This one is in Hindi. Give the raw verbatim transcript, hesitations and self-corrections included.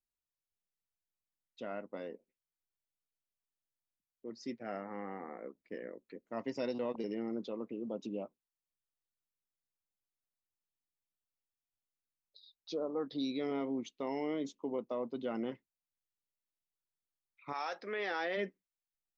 चार पाए। कुर्सी था, हाँ ओके ओके, काफी सारे जवाब दे दिए मैंने, चलो ठीक है बच गया। चलो ठीक है, मैं पूछता हूँ, इसको बताओ तो जाने। हाथ में आए